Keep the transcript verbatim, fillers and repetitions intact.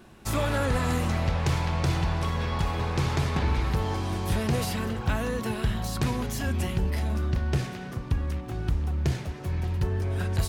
Wenn ich an all das Gute denke, das